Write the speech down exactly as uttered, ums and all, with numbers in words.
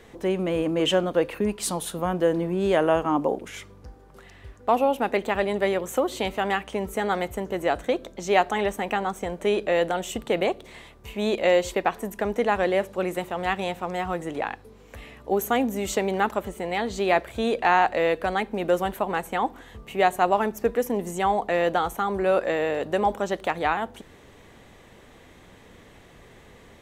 Mes, mes jeunes recrues qui sont souvent de nuit à leur embauche. Bonjour, je m'appelle Caroline Veillé-Rousseau, je suis infirmière clinicienne en médecine pédiatrique. J'ai atteint le cinq ans d'ancienneté euh, dans le C H U de Québec, puis euh, je fais partie du comité de la relève pour les infirmières et infirmières auxiliaires. Au sein du cheminement professionnel, j'ai appris à euh, connaître mes besoins de formation, puis à savoir un petit peu plus une vision euh, d'ensemble euh, de mon projet de carrière. Puis